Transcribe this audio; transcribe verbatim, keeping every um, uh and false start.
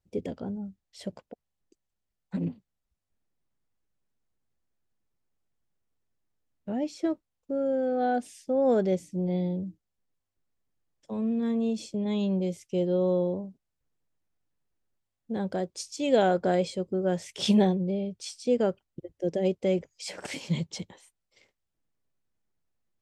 てたかな、食パン。外食はそうですね。そんなにしないんですけど、なんか父が外食が好きなんで、父が来ると大体外食になっちゃいます。